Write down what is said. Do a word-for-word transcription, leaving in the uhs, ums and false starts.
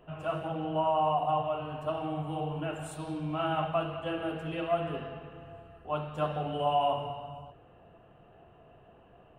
اتقوا الله ولتنظر نفس ما قدمت لغد واتقوا الله